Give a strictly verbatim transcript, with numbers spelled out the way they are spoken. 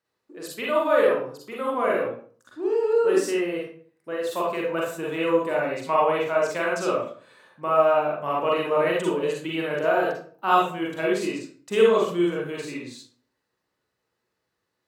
It's been a while. It's been a while. Woo. Let's say, let's fucking lift the veil, guys. My wife has cancer. My my buddy Lorenzo is being a dad. I've moved houses. Taylor's moving houses.